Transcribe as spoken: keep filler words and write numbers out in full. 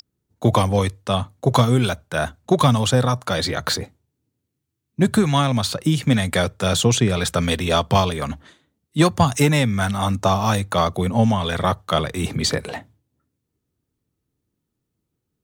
Kuka voittaa, kuka yllättää, kuka nousee ratkaisijaksi. Nykymaailmassa ihminen käyttää sosiaalista mediaa paljon, jopa enemmän antaa aikaa kuin omalle rakkaille ihmiselle.